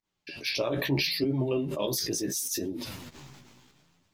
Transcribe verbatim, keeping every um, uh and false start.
starken Strömungen ausgesetzt sind.